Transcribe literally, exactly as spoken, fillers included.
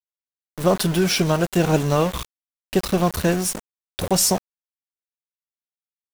vingt-deux chemin Latéral Nord, quatre-vingt-treize, trois cents